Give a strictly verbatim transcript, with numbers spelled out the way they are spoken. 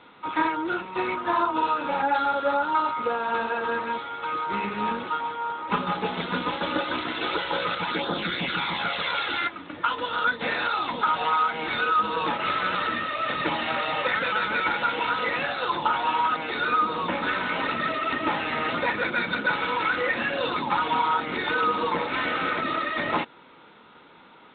And the things I want out of life is you. I want you. I want you. Baby, baby, baby, I want you. I want you. Baby, baby, baby, I want you. I want you.